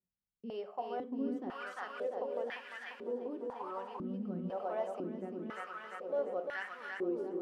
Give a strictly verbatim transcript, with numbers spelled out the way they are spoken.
এই সময়ত মোৰ ছাত্ৰ-ছাত্ৰীসকলে বহুত পুৰণি বুলি গণ্য কৰা চিন্তা কৰিছে। মই বৰ্তমান কৰিছোঁ